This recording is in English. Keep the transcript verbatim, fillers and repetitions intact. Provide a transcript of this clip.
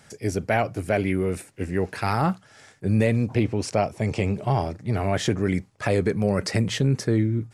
is about the value of, of your car. And then people start thinking, oh, you know, I should really pay a bit more attention to